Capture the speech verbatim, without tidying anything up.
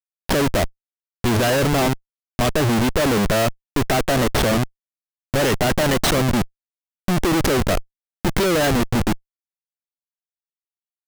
चलता. डिझायर नाम म्हाका हिरिता म्हणटा ती टाटा नॅक्सॉन. बरें टाटा नॅक्सॉन दी ती तरी चलता. कितले वेळान येतली ती?